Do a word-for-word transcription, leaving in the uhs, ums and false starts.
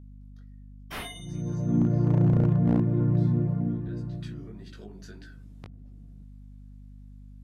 Sieht es aus. Und dass die Türen nicht rund sind.